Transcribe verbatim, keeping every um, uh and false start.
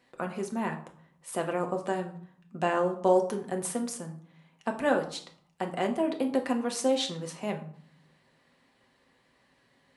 On his map, several of them, Bell, Bolton, and Simpson, approached and entered into conversation with him.